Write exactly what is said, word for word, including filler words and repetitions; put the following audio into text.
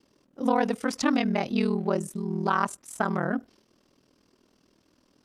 Laura, the first time I met you was last summer.